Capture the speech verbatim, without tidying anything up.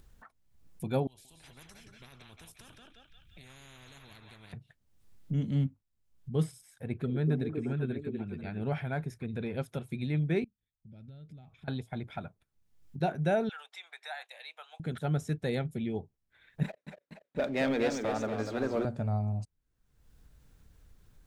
في جو الصبح بدري بعد ما تفطر، يا لهوي على الجمال. م-م. بص، ريكومندد ريكومندد ريكومندد يعني. روح هناك اسكندريه، افطر في جليم باي، وبعدها اطلع حلي في حليب حلب. ده ده الروتين بتاعي تقريبا، ممكن خمس ست ايام في اليوم. لا لا جامد يا جامد اسطى، يا انا اسطى، انا بالنسبه لي بقول بالنسبه لك انا